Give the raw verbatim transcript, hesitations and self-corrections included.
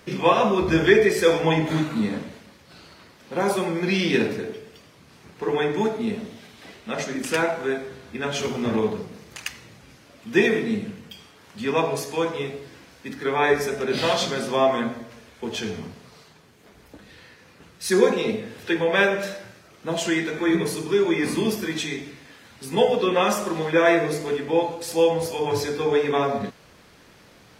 І вам дивитися в майбутнє. Разом мріяти про майбутнє нашої церкви і нашого народу. Дивні діла Господні відкриваються перед нашими з вами очима. Сьогодні, в той момент нашої такої особливої зустрічі, знову до нас промовляє Господь Бог словом свого святого Євангелія.